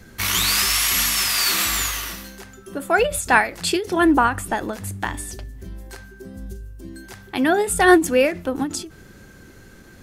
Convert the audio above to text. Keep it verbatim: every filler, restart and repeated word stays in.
Before you start, choose one box that looks best. I know this sounds weird, but once you